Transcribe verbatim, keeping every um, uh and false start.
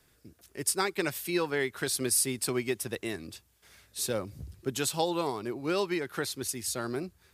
It's not going to feel very Christmassy till we get to the end. So, but just hold on. It will be a Christmassy sermon.